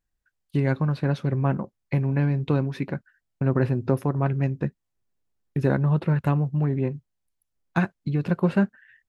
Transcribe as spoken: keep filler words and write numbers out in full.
Llegué a conocer a su hermano en un evento de música. Me lo presentó formalmente. Literal, nosotros estábamos muy bien. Ah, y otra cosa